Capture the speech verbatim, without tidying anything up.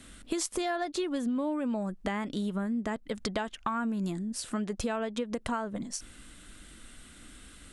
His theology was more remote than even that of the Dutch Arminians from the theology of the Calvinists.